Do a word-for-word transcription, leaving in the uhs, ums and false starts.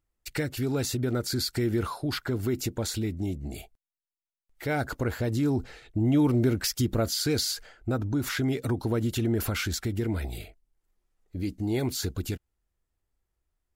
как вела себя нацистская верхушка в эти последние дни. Как проходил Нюрнбергский процесс над бывшими руководителями фашистской Германии. Ведь немцы потерпели